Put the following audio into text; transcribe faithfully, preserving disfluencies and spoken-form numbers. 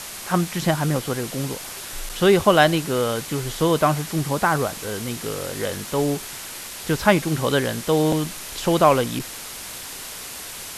他们之前还没有做这个工作，所以后来那个就是所有当时众筹大软的那个人都，就参与众筹的人都收到了一